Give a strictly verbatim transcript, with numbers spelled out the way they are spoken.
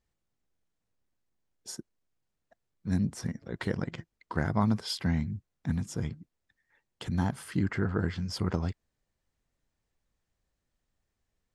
So then say, okay, like grab onto the string, and it's like, can that future version sort of like